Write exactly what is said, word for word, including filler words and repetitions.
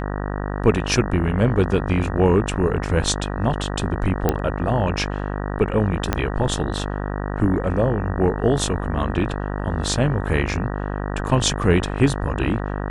But it should be remembered that these words were addressed not to the people at large, but only to the apostles, who alone were also commanded, on the same occasion, to consecrate his body